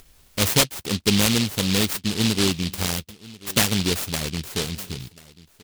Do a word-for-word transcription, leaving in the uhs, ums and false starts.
Erschöpft und benommen vom nächsten unruhigen Tag, starren wir schweigend vor uns hin.